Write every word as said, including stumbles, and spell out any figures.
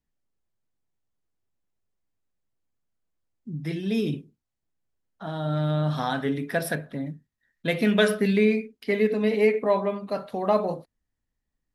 दिल्ली। आ, हाँ, दिल्ली कर सकते हैं। लेकिन बस दिल्ली के लिए तुम्हें एक प्रॉब्लम का थोड़ा बहुत